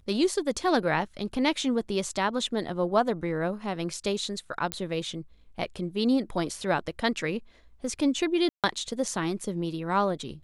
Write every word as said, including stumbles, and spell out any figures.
The use of the telegraph in connection with the establishment of a weather bureau having stations for observation at convenient points throughout the country has contributed much to the science of meteorology.